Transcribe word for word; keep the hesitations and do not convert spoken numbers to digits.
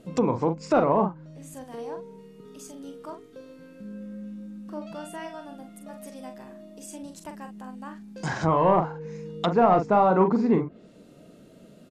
ともそっちだろ。嘘だよ。一緒に行こう。高校最後の夏祭りだから一緒に行きたかったんだ。おう、あ、じゃあ明日ろくじに